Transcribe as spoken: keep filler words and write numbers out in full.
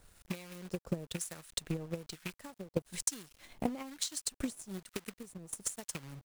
Marian declared herself to be already recovered of fatigue and anxious to proceed with the business of settling.